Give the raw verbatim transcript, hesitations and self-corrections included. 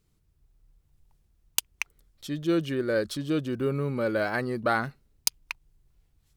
Tsi dzodzoe le tsi dzodzoeɖonu me le anyigba.